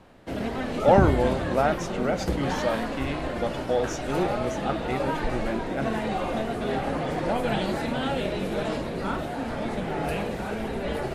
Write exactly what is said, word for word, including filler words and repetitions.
Orwell plans to rescue Saiki, but falls ill and is unable to prevent the enemy.